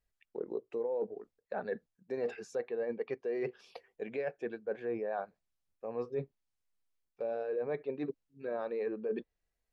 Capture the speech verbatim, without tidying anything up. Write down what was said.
وال- والتراب وال... يعني الدنيا تحسها كده انك انت ايه، رجعت للبرية يعني. فاهم قصدي؟ فالاماكن دي بتكون يعني